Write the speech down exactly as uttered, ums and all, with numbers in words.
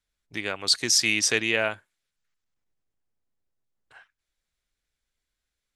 Digamos que sí sería,